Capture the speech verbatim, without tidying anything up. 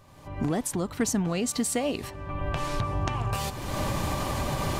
Let's look for some ways to save.